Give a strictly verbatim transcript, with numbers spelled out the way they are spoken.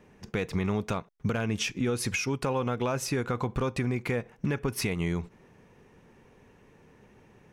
pet minuta. Branić Josip Šutalo naglasio je kako protivnike ne podcjenjuju.